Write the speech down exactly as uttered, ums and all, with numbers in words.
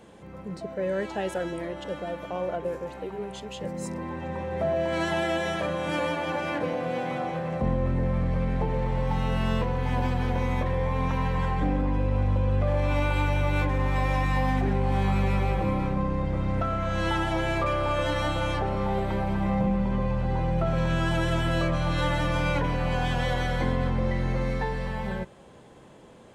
and to prioritize our marriage above all other earthly relationships.